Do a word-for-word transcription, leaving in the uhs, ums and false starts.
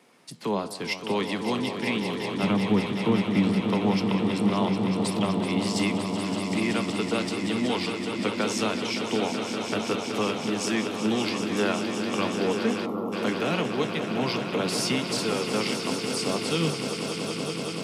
ситуации, что его не приняли на работе только из-за того, что он не знал иностранный язык. И работодатель не может доказать, что этот язык нужен для работы, тогда работник может просить даже компенсацию